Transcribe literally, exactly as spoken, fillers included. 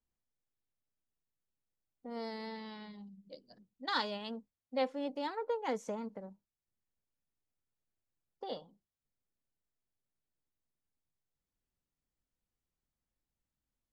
Eh, no, en- definitivamente en el centro. Sí.